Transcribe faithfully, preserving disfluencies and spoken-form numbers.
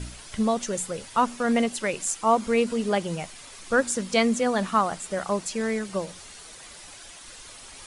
tumultuously, off for a minute's race, all bravely legging it, Burkes of Denzil and Hollis their ulterior goal.